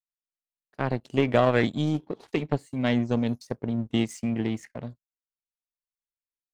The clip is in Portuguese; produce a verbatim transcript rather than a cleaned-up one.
Cara, que legal, velho. E quanto tempo, assim, mais ou menos, pra você aprender esse inglês, cara?